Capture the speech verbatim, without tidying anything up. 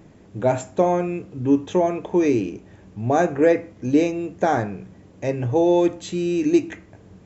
Gaston Dutronquoy Margaret Leng Tan and Ho Chee Lick